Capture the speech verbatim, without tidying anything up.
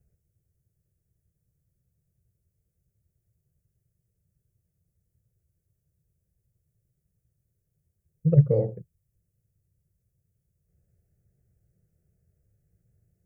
D'accord, OK.